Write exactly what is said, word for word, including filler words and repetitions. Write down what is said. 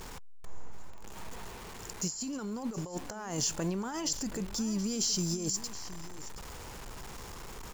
Ты сильно много болтаешь, понимаешь ты, какие вещи есть?